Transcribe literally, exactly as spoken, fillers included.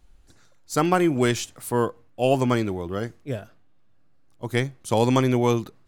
Somebody wished for all the money in the world, right? Yeah. Okay, so all the money in the world